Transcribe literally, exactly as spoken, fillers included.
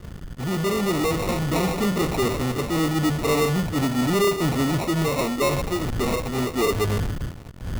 Выборы являются афганским процессом, который будет проводить и регулировать независимые афганские избирательные органы.